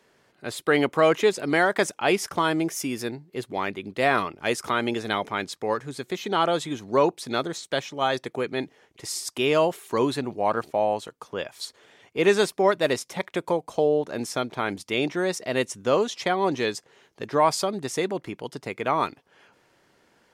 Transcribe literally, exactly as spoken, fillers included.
As spring approaches, America's ice climbing season is winding down. Ice climbing is an alpine sport whose aficionados use ropes and other specialized equipment to scale frozen waterfalls or cliffs. It is a sport that is technical, cold, and sometimes dangerous, and it's those challenges that draw some disabled people to take it on.